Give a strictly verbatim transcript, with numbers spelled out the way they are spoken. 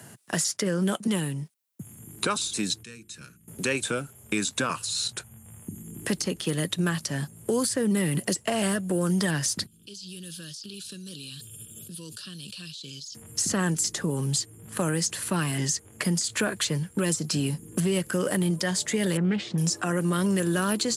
are still not known. Dust is data. Data is dust. Particulate matter, also known as airborne dust, is universally familiar. Volcanic ashes, sandstorms, forest fires, construction residue, vehicle and industrial emissions are among the largest